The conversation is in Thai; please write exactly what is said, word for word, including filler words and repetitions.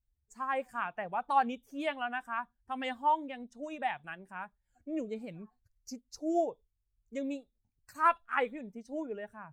ใช่ค่ะแต่ว่าตอนนี้เที่ยงแล้วนะคะทำไมห้องยังชุ่ยแบบนั้นคะหนูยังเห็นทิชชู่ยังมีคราบไอขึ้นอยู่ทิชชู่อยู่เลยค่ะ